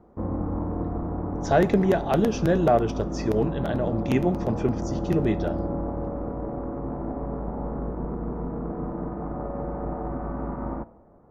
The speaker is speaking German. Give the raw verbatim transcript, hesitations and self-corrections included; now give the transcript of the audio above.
Zeige mir alle Schnellladestationen in einer Umgebung von fünfzig Kilometern.